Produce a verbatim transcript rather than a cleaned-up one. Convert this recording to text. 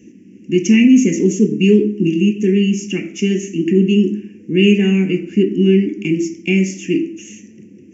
The Chinese has also built military structures including radar equipment and airstrips.